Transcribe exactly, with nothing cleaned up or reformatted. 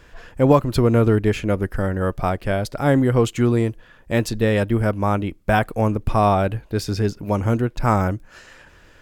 and welcome to another edition of the Current Era Podcast. I am your host, Julian, and today I do have Mondi back on the pod. This is his one hundredth time.